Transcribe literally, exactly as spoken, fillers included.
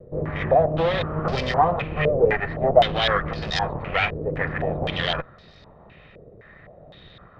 Stop there. When you're on the freeway, the steer-by-wire isn't as drastic as it is when you're at